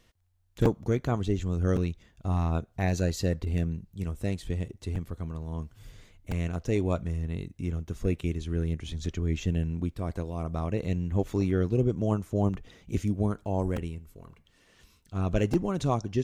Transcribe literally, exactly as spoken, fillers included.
So great conversation with Hurley. Uh, as I said to him, you know, thanks for to him for coming along. And I'll tell you what, man, it, you know, Deflategate is a really interesting situation, and we talked a lot about it, and hopefully you're a little bit more informed if you weren't already informed. Uh, but I did want to talk just